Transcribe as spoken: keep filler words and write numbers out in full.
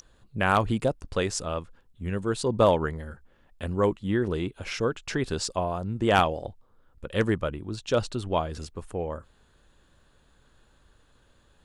Now he got the place of universal bell ringer, and wrote yearly a short treatise on the owl, but everybody was just as wise as before.